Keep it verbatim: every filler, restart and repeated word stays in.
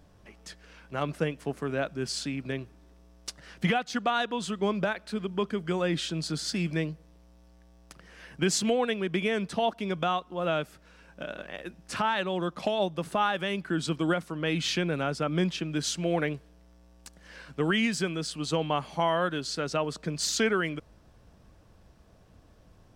And I'm thankful for that this evening. If you got your Bibles, we're going back to the book of Galatians this evening. This morning we began talking about what I've uh, titled or called the five anchors of the Reformation. And as I mentioned this morning, the reason this was on my heart is as I was considering the